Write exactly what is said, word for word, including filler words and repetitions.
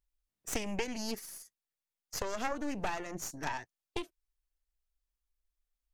same belief. So how do we balance that? If